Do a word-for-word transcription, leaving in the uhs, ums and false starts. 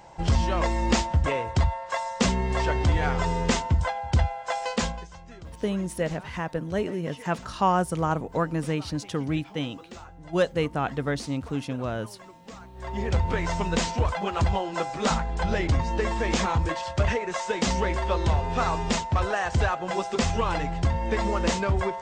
For sure. Yeah. Check me out. Things that have happened lately have, have caused a lot of organizations to rethink what they thought diversity and inclusion was. You hear the bass from the truck when I'm on the block. Ladies, they pay homage, but haters say Dre fell off. How? My last album was The Chronic. They want to know if